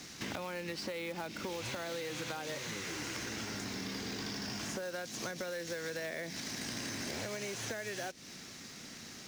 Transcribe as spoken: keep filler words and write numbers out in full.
I wanted to show you how cool Charlie is about it. So that's my brother's over there. And when he started up